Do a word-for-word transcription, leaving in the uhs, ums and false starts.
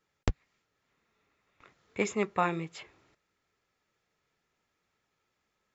песня память